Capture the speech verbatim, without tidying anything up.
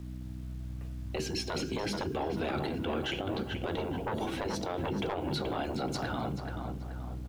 Es ist das erste Bauwerk in Deutschland, bei dem hochfester Beton zum Einsatz kam.